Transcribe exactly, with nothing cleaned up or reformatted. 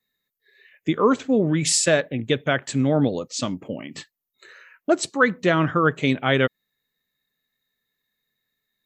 The Earth will reset and get back to normal at some point. Let's break down Hurricane Ida.